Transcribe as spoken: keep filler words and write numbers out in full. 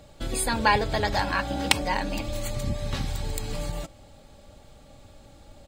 Isang balot talaga ang aking ginagamit.